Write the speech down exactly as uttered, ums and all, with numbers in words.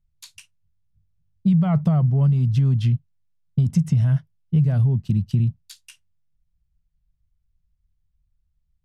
Ibe atọ abụọ na-eji oji, n'etiti ha ị ga-ahụ okirikiri.